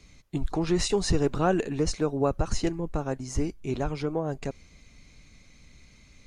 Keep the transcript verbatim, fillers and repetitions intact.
Une congestion cérébrale laisse le roi partiellement paralysé et largement incapable.